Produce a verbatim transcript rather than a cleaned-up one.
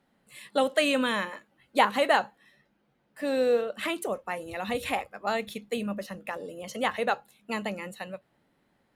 แล้วธีมอะอยากให้แบบ คือให้โจทย์ไป อย่างเงี้ย แล้วให้แขกแบบว่าคิดธีมมาประชันกัน ไรเงี้ย ฉันอยากให้แบบงานแต่งงานฉันแบบ